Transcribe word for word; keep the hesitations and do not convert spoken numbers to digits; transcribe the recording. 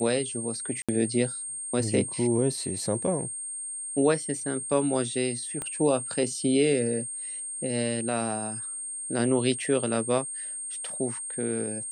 Ouais, je vois ce que tu veux dire. Ouais, Du c'est coup, ouais, c'est sympa, hein. ouais, c'est sympa. Moi, j'ai surtout apprécié euh, euh, la, la nourriture là-bas. Je trouve que